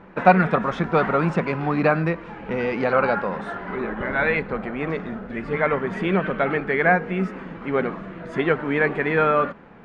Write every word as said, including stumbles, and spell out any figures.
Estar en nuestro proyecto de provincia, que es muy grande eh, y alberga a todos. Voy a aclarar esto, que viene, le llega a los vecinos totalmente gratis, y bueno, si ellos que hubieran querido